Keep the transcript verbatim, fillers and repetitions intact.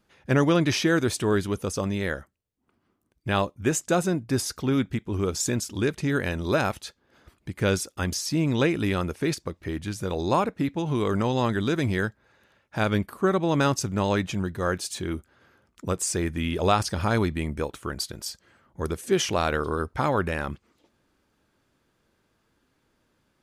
and are willing to share their stories with us on the air. Now, this doesn't disclude people who have since lived here and left, because I'm seeing lately on the Facebook pages that a lot of people who are no longer living here have incredible amounts of knowledge in regards to, let's say, the Alaska Highway being built, for instance, or the fish ladder or power dam.